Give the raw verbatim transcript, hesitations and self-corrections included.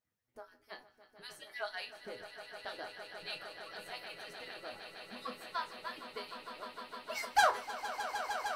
娘は生きてる。だが、リコが先にしてるが、もう妻じゃないっていいの？やった！